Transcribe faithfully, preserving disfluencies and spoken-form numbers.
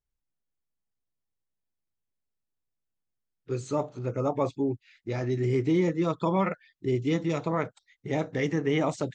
بالظبط، ده كلام مظبوط. يعني الهديه دي يعتبر الهديه دي يعتبر هي بعيده ان هي اصلا